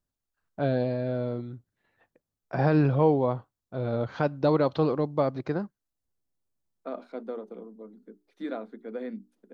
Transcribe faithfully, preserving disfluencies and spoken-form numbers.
آم، هل هو آه، خد دوري ابطال اوروبا قبل كده؟ اه، خد دوري ابطال اوروبا قبل كده كتير على فكره، ده هند.